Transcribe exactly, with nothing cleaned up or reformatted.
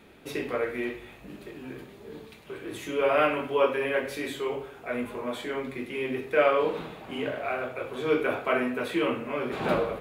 Para que el, el ciudadano pueda tener acceso a la información que tiene el Estado y a, a, al proceso de transparentación, ¿no?, del Estado.